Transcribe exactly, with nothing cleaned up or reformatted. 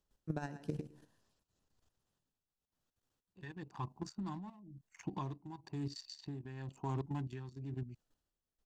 belki. Evet haklısın ama su arıtma tesisi veya su arıtma cihazı gibi bir